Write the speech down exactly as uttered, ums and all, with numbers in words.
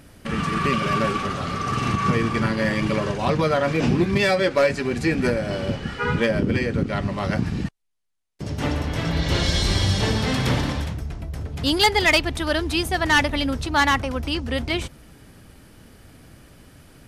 அப்படின்னு சொல்லிட்டு எங்களை எல்லாம் இது பண்ணுறாங்க. ஸோ இதுக்கு நாங்கள் எங்களோட வாழ்வாதாரமே முழுமையாகவே பாதிச்சு போயிடுச்சு இந்த விலையேற்ற காரணமாக. இங்கிலாந்தில் நடைபெற்று வரும் ஜி செவன் நாடுகளின் உச்சி மாநாட்டை ஒட்டி பிரிட்டிஷ்